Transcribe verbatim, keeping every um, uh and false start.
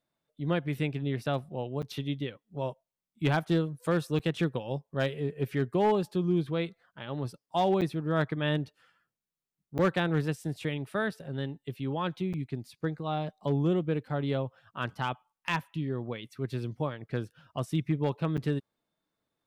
you might be thinking to yourself, well, what should you do? Well, you have to first look at your goal, right? If your goal is to lose weight, I almost always would recommend work on resistance training first. And then if you want to, you can sprinkle a little bit of cardio on top after your weights, which is important because I'll see people come into the